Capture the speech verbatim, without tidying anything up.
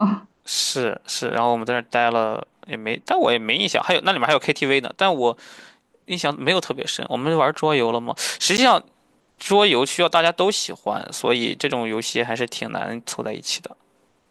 是是，然后我们在那儿待了也没，但我也没印象。还有那里面还有 K T V 呢，但我印象没有特别深。我们玩桌游了吗？实际上，桌游需要大家都喜欢，所以这种游戏还是挺难凑在一起的。